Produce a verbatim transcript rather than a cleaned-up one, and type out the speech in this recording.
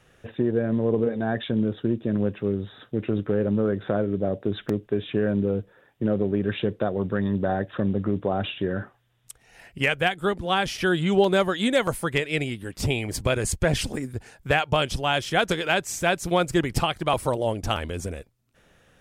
see them a little bit in action this weekend, which was which was great. I'm really excited about this group this year and the you know the leadership that we're bringing back from the group last year. Yeah, that group last year, you will never, you never forget any of your teams, but especially th- that bunch last year. That's, that's, that's one's going to be talked about for a long time, isn't it?